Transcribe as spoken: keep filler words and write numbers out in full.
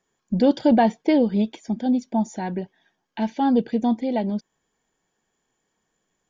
D'autres bases théoriques sont indispensables afin de présenter la notion.